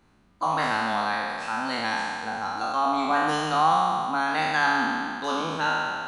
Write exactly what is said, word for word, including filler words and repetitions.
ต้องไปหาหมอหลายครั้งเลยฮะนะครับแล้วก็มีวันนึงน้องมาแนะนำตัวนี้ครับ